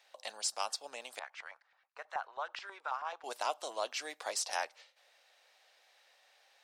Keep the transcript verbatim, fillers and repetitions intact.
and responsible manufacturing. Get that luxury vibe without the luxury price tag.